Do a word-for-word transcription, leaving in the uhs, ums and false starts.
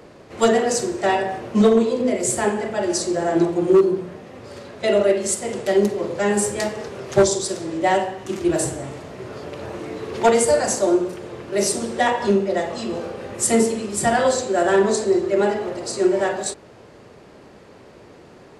puede resultar no muy interesante para el ciudadano común, pero reviste vital importancia por su seguridad y privacidad. Por esa razón, resulta imperativo sensibilizar a los ciudadanos en el tema de protección de datos